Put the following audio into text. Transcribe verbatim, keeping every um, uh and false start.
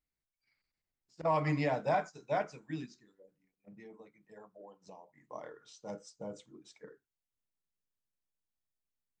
So I mean, yeah, that's that's a really scary idea. The idea of like an airborne zombie virus. That's that's really scary.